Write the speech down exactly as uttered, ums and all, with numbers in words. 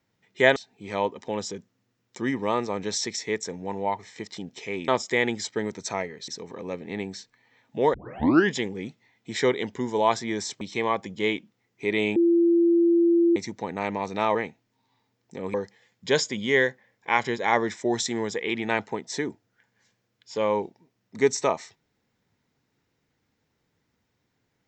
He had he held opponents to three runs on just six hits and one walk with fifteen Ks. Outstanding spring with the Tigers. He's over eleven innings. More encouragingly, he showed improved velocity this spring. He came out the gate hitting two point nine miles an hour. You know, just a year after his average four-seamer was at eighty-nine point two. So, good stuff.